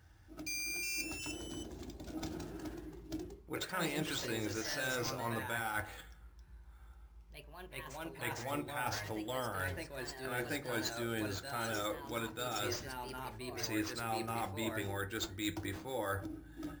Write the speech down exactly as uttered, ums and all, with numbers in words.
What's kind of interesting is it says on the back, make one pass, make one pass, make one pass to learn. And I think what it's doing is kind of what it does. See, it's now not beeping where it just beeped before.